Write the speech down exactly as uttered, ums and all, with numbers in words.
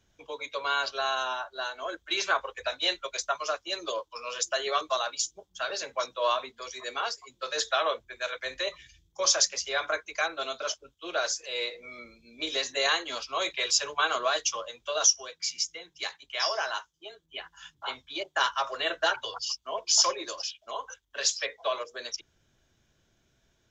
un poquito más la, la, ¿no? el prisma, porque también lo que estamos haciendo pues nos está llevando al abismo, ¿sabes? En cuanto a hábitos y demás. Entonces, claro, de repente cosas que se llevan practicando en otras culturas eh, miles de años, ¿no? Y que el ser humano lo ha hecho en toda su existencia y que ahora la ciencia empieza a poner datos, ¿no? sólidos, ¿no? respecto a los beneficios